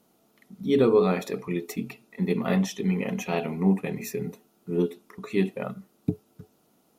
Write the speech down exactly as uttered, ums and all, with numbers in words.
Jeder Bereich der Politik, in dem einstimmige Entscheidungen notwendig sind, wird blockiert werden.